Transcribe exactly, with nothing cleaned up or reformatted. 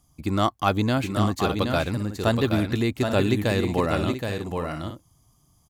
അവിനാഷ് എന്ന ചെറുപ്പക്കാരൻ തന്റെ വീട്ടിലേക്ക് തള്ളിക്കയറുമ്പോഴാണ്